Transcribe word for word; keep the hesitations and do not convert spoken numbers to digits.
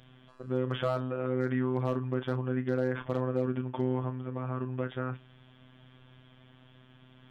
د مشال رادیو هارون بچا هنري ګړی خپرونه د اورېدونکو هم زما هارون بچا